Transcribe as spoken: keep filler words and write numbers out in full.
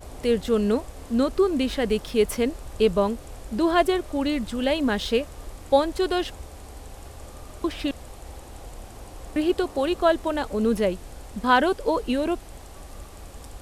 তের জন্য নতুন দিশা দেখিয়েছেন এবং দুহাজার কুড়ির জুলাই মাসে পঞ্চদশ গৃহীত পরিকল্পনা অনুযায়ী ভারত ও ইউরোপ